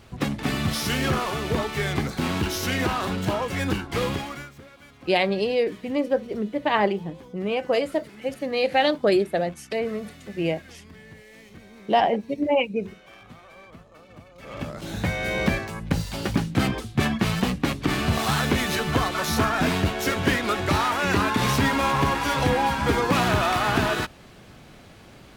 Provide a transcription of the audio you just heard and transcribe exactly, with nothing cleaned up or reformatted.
يعني ايه في نسبة متفقة عليها ان هي كويسة، بتحس ان هي فعلا كويسة بقى تستاهل ان انت تشوفيها. لا الفيلم هيعجبك.